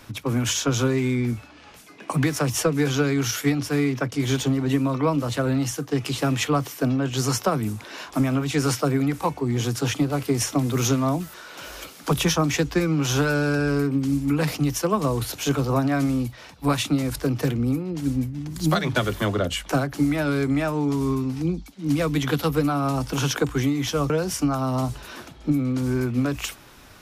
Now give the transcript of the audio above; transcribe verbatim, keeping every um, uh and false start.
ci powiem szczerze, i obiecać sobie, że już więcej takich rzeczy nie będziemy oglądać, ale niestety jakiś tam ślad ten mecz zostawił, a mianowicie zostawił niepokój, że coś nie takie jest z tą drużyną. Pocieszam się tym, że Lech nie celował z przygotowaniami właśnie w ten termin. Sparring nawet miał grać. Tak, miał, miał, miał być gotowy na troszeczkę późniejszy okres, na mecz